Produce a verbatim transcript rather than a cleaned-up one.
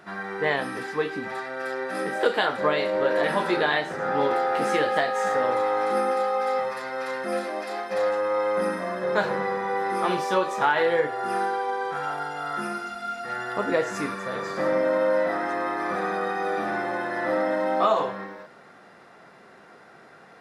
Damn, it's way too... It's still kind of bright, but I hope you guys will, can see the text, so... I'm so tired. Hope you guys see the text. Oh!